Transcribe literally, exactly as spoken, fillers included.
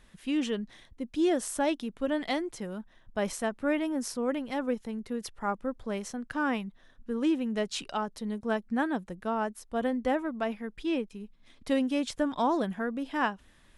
confusion the Pia's psyche put an end to by separating and sorting everything to its proper place and kind, believing that she ought to neglect none of the gods, but endeavor by her piety to engage them all in her behalf.